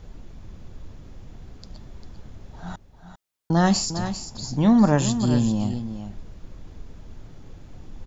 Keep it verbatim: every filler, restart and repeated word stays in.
Настя, с днем рождения!